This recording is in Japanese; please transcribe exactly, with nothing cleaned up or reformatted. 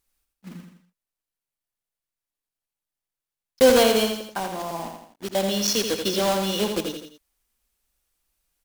錠剤であのビタミン C と非常によく似て